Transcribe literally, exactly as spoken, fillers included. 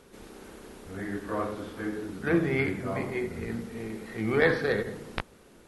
I think across the states. No, the, the, in, in U S A,